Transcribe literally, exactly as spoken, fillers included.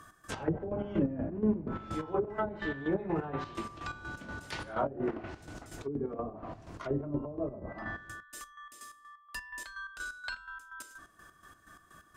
最高にいいね。うん。汚れもないし、匂いもないし。やはりトイレは会社の顔だからな。